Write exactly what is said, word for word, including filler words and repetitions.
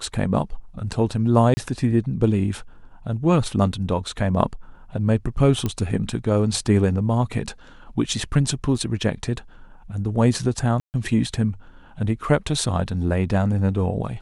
came up and told him lies that he didn't believe, and worse London dogs came up and made proposals to him to go and steal in the market, which his principles rejected, and the ways of the town confused him, and he crept aside and lay down in a doorway.